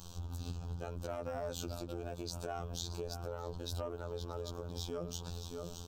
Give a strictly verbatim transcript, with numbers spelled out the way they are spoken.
D'entrada, substituint aquí trams que estarà orquestral en les males condicions.